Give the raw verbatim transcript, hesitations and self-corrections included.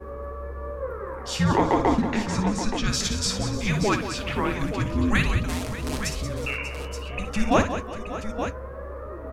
Here are a few excellent suggestions for anyone to try when you're ready. If you like, if you like,